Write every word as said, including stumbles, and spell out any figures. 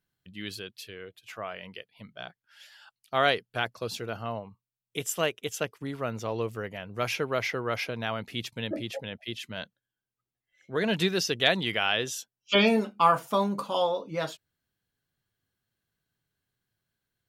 use it to to try and get him back. All right, back closer to home. It's like it's like reruns all over again. Russia, Russia, Russia. Now impeachment, impeachment, impeachment. We're gonna do this again, you guys. Shane, our phone call yesterday.